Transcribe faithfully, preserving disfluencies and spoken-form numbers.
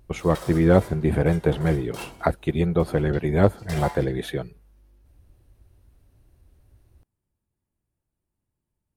su actividad en diferentes medios, adquiriendo celebridad en la televisión.